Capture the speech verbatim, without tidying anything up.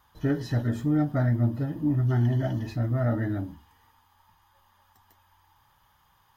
Ted se apresura para encontrar una manera de salvar a Bellamy.